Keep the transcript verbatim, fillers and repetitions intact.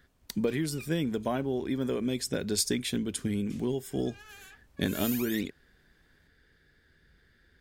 But here's the thing. The Bible, even though it makes that distinction between willful and unwitting